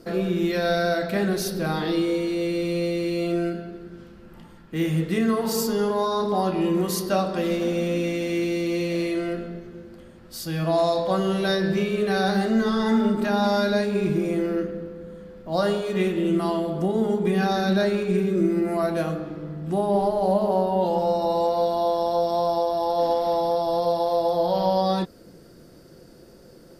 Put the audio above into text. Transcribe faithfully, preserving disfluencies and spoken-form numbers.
إياك نستعين اهدنا الصراط المستقيم صراط الذين أنعمت عليهم غير المغضوب عليهم ولا الضالين.